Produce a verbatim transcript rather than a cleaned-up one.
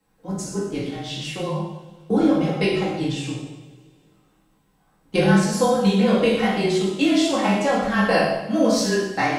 我只问点传师说，我有没有背叛耶稣？点传师说，你没有背叛耶稣，耶稣还叫他的牧师来